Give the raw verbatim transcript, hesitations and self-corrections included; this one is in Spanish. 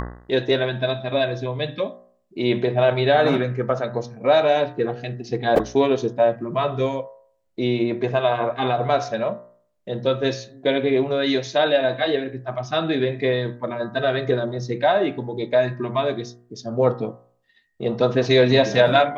Ellos tienen la ventana cerrada en ese momento y empiezan a mirar y ven que pasan cosas raras, que la gente se cae al suelo, se está desplomando y empiezan a a alarmarse, ¿no? Entonces creo que uno de ellos sale a la calle a ver qué está pasando y ven que por la ventana ven que también se cae y como que cae desplomado y que, se- que se ha muerto. Y entonces ellos ya se Ya. alarman